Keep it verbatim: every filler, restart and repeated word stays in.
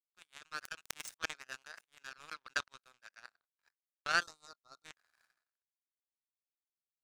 ఏమాత్రం తీసిపోని విధంగా ఈయన రోల్ ఉండబోతుందట. వాళ్ళు